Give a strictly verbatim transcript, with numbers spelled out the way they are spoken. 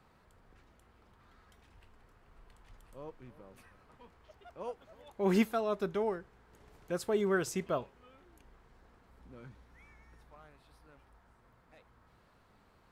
Oh, he fell. Oh. Oh, he fell out the door. That's why you wear a seatbelt. No. It's fine. It's just a... Hey.